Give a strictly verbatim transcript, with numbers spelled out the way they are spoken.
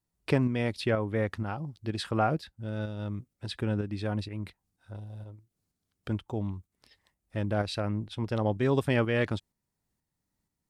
kenmerkt jouw werk nou? Dit is geluid. Uh, mensen kunnen de designers inc punt com uh, en daar staan zometeen allemaal beelden van jouw werk.